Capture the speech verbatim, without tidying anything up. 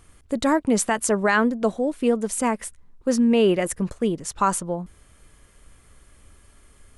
The darkness that surrounded the whole field of sex was made as complete as possible.